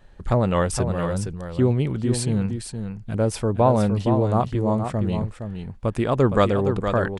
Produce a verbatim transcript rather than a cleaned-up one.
Pelennor, said Merlin, he will meet with you soon. And as for Balin, he will not be long from you. But the other brother will depart,